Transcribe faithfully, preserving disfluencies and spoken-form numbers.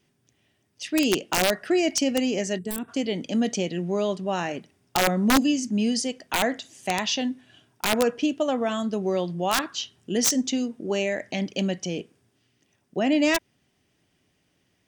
Three, our creativity is adopted and imitated worldwide. Our movies, music, art, fashion are what people around the world watch, listen to, wear, and imitate. When in Africa,